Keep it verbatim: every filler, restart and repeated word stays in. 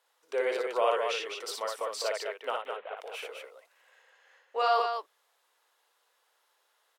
there is a broader issue with the smartphone sector, not, not Apple, surely. Well,